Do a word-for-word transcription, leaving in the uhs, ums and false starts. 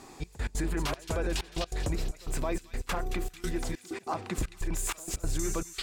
Sind wir meist bei der Tour, nicht zwei Taktgefühl, jetzt wird abgefühlt ins Asyl, weil